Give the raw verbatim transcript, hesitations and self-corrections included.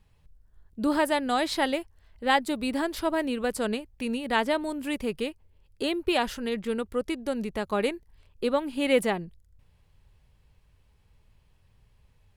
দুহাজার নয় সালে রাজ্য বিধানসভা নির্বাচনে তিনি রাজামুন্দ্রি থেকে এমপি আসনের জন্য প্রতিদ্বন্দ্বিতা করেন এবং হেরে যান।